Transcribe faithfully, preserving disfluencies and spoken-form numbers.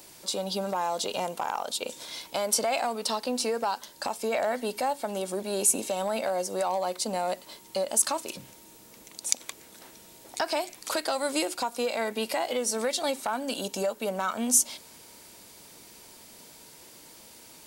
in human biology and biology. And today I will be talking to you about Coffea arabica from the Rubiaceae family, or as we all like to know it, it as coffee. So. Okay, quick overview of Coffea arabica. It is originally from the Ethiopian mountains.